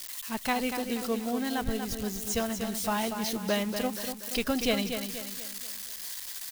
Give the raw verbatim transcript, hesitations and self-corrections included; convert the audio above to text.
A carico del Comune la predisposizione del file di subentro che contiene